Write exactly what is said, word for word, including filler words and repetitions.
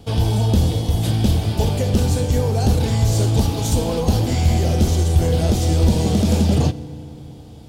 Porque me enseñó la risa cuando solo había desesperación.